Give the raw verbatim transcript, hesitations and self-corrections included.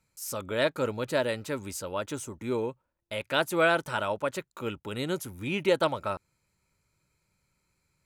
सगळ्या कर्मचाऱ्यांच्या विसवाच्यो सुटयो एकाच वेळार थारावपाचे कल्पनेनच वीट येता म्हाका.